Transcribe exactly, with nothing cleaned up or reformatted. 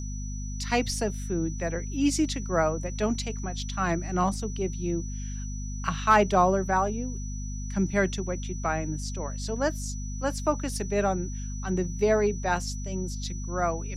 types of food that are easy to grow, that don't take much time, and also give you a high dollar value compared to what you'd buy in the store. So let's let's focus a bit on, on the very best things to grow if